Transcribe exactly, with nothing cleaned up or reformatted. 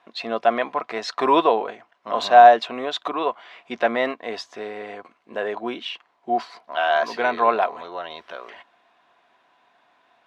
sino también porque es crudo, güey. Uh-huh. O sea, el sonido es crudo. Y también, este, la de Wish, uff, ah, sí, gran rola, güey. Muy bonita, güey.